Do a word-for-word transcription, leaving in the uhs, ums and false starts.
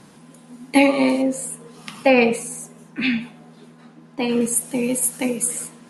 Test, test, test, test, test.